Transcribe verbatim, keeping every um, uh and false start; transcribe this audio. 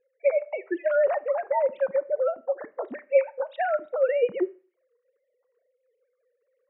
He escuchado de la tierra, yo que por las pocas cosas que he escuchado sobre ellos.